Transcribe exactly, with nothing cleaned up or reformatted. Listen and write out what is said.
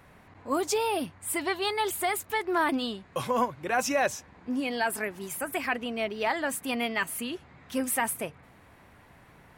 Oye, se ve bien el césped, Manny. Oh, gracias. ¿Ni en las revistas de jardinería los tienen así? ¿Qué usaste?